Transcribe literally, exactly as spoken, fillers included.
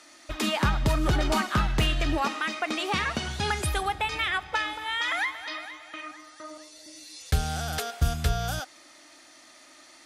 Dia album nụ buồn api tìm hoa man phần đi ha mình xua tên nào bằng á